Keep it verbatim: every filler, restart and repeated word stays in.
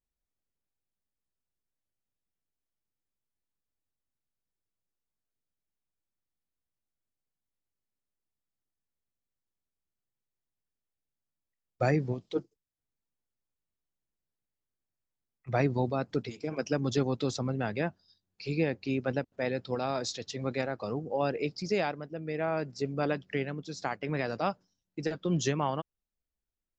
भाई वो तो भाई वो बात तो ठीक है, मतलब मुझे वो तो समझ में आ गया। ठीक है कि मतलब पहले थोड़ा स्ट्रेचिंग वगैरह करूँ। और एक चीज़ है यार, मतलब मेरा जिम वाला ट्रेनर मुझसे स्टार्टिंग में कहता था कि जब तुम जिम आओ ना